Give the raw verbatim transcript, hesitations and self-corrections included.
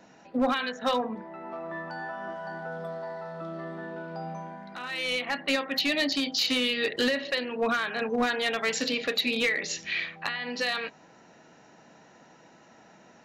Wuhan is home. I had the opportunity to live in Wuhan and Wuhan University for two years, and um,